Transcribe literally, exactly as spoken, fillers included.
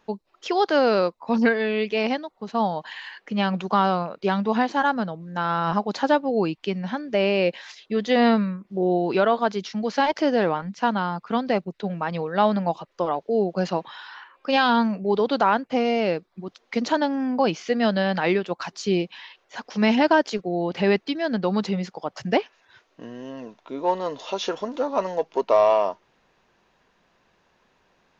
뭐 키워드 걸게 해놓고서 그냥 누가 양도할 사람은 없나 하고 찾아보고 있기는 한데 요즘 뭐 여러 가지 중고 사이트들 많잖아. 그런데 보통 많이 올라오는 것 같더라고. 그래서 그냥 뭐 너도 나한테 뭐 괜찮은 거 있으면은 알려줘. 같이 사- 구매해가지고 대회 뛰면은 너무 재밌을 것 같은데? 음, 그거는 사실 혼자 가는 것보다